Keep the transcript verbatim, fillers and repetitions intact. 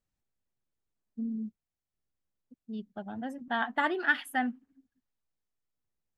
مم. أكيد طبعا لازم تع- تعليم أحسن.